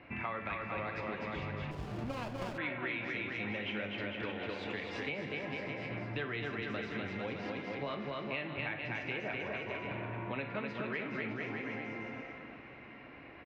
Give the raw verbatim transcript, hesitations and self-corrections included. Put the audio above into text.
Powered by Clorox Multi. Not every race can measure up to Joel's strict standards. Their races must be moist, plump, and packed to stay that way. When it comes to racing,